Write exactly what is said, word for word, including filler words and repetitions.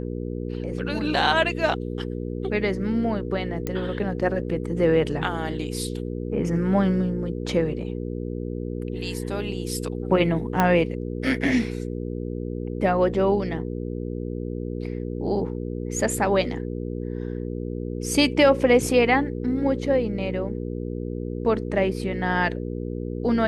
Es Pero es muy buena, larga. pero es muy buena, te lo juro que no te arrepientes de verla. Ah, listo. Es muy, muy, muy chévere. Listo, listo. Bueno, a ver, te hago yo una. Uh, esta está buena. Si te ofrecieran mucho dinero por traicionar uno